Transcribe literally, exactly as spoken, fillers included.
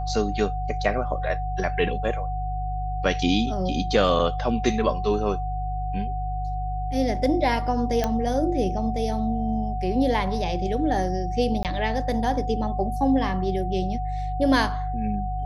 sư chưa, chắc chắn là họ đã làm đầy đủ hết rồi và chỉ ừ. chỉ chờ thông tin để bọn tôi thôi. Ừ. Đây là tính ra công ty ông lớn thì công ty ông kiểu như làm như vậy thì đúng là khi mà nhận ra cái tin đó thì team ông cũng không làm gì được gì nhá. Nhưng mà ừ.